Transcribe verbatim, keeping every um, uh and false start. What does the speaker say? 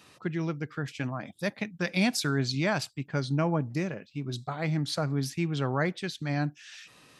could you live the Christian life? That could, the answer is yes, because Noah did it. He was by himself. He was, he was a righteous man.